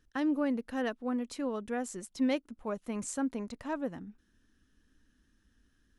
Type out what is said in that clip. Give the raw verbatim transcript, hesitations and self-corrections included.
I'm going to cut up one or two old dresses to make the poor things something to cover them."